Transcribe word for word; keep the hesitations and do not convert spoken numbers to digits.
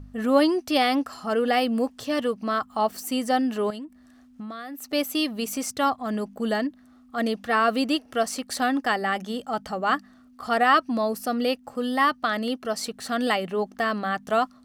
rowing ट्याङ्कहरूलाई मुख्य रूपमा of season rowing, मांसपेसी विशिष्ट अनुकूलन अनि प्राविधिक प्रशिक्षणका लागि अथवा खराब मौसमले खुल्ला पानी प्रशिक्षणलाई रोक्दा मात्र